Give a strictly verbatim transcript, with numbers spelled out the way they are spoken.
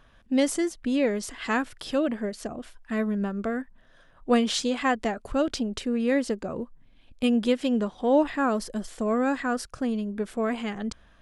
Missus Beers half killed herself, I remember, when she had that quilting two years ago, in giving the whole house a thorough house cleaning beforehand